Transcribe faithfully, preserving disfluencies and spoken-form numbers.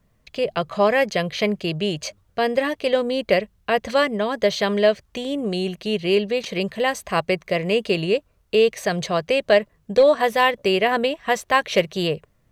के अखौरा जंक्शन के बीच पंद्रह किलोमीटर अथवा नौ दशमलव तीन मील की रेलवे श्रृंखला स्थापित करने के लिए एक समझौते पर दो हजार तेरह में हस्ताक्षर किए।